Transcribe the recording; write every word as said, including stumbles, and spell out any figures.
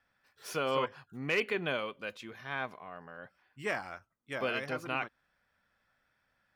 So, so make a note that you have armor. Yeah, yeah. But it I does not... My...